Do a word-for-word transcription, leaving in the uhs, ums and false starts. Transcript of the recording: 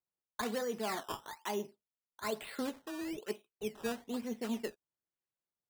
I really don't. I, I truthfully, it, it's just, these are things that